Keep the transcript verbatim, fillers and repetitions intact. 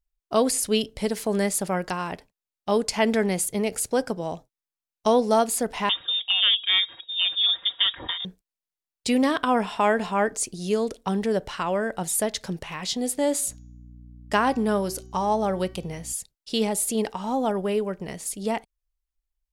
O sweet pitifulness of our God! O tenderness inexplicable! O love surpassing! Do not our hard hearts yield under the power of such compassion as this? God knows all our wickedness. He has seen all our waywardness, yet